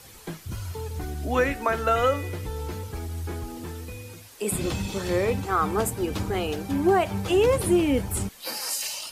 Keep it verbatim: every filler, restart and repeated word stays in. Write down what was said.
Wait, my love. Is it a bird? Aw, oh, must be a plane. What is it?